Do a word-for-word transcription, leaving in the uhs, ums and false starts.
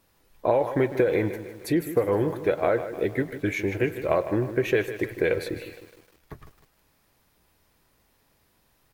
Auch mit der Entzifferung der alten ägyptischen Schriftarten beschäftigte er sich.